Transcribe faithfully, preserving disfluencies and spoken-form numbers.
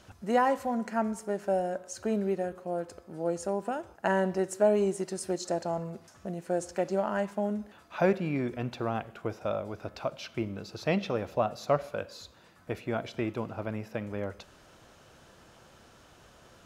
The iPhone comes with a screen reader called VoiceOver, and it's very easy to switch that on when you first get your iPhone. How do you interact with a, with a touch screen that's essentially a flat surface if you actually don't have anything there to